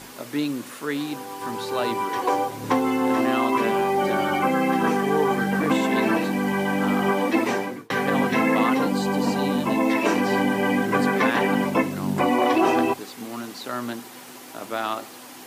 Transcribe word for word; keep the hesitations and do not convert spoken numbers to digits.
of being freed from slavery, and how that uh, the war for Christians uh, held in bondage to sin and to its, to its path. You know, this morning's sermon about